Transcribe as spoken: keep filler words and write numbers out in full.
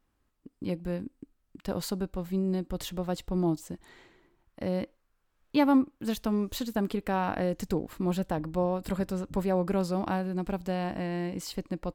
jakby te osoby powinny potrzebować pomocy. Ja wam zresztą przeczytam kilka tytułów, może tak, bo trochę to powiało grozą, ale naprawdę jest świetny